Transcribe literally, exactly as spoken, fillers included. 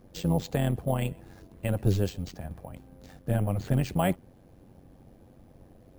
standpoint and a position standpoint. Then I'm going to finish my